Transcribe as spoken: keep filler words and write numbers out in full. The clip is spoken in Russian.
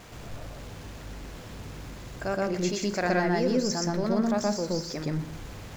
Как лечить коронавирус с Антоном Красовским.